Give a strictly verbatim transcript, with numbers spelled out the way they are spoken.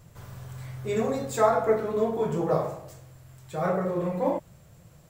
इन्होंने चार प्रतिरोधों को जोड़ा, चार प्रतिरोधों को